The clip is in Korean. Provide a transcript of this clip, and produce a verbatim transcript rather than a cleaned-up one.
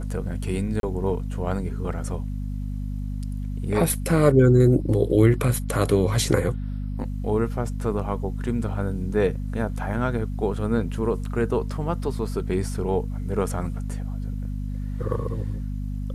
그냥 개인적으로 좋아하는 게 그거라서. 이게 파스타 하면은 뭐 오일 파스타도 하시나요? 어, 오일 파스타도 하고 크림도 하는데 그냥 다양하게 했고, 저는 주로 그래도 토마토 소스 베이스로 만들어서 하는 것 같아요. 저는. 어...